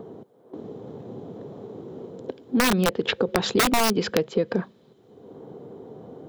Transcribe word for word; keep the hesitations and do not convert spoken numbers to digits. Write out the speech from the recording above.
монеточка последняя дискотека